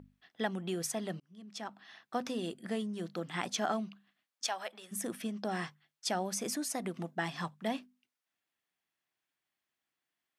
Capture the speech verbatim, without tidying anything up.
là một điều sai lầm nghiêm trọng, có thể gây nhiều tổn hại cho ông. Cháu hãy đến dự phiên tòa, cháu sẽ rút ra được một bài học đấy.